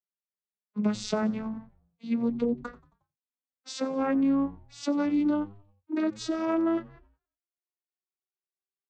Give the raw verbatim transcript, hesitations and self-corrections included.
Басаню, его друг. Саланю, Саларина, Грациана.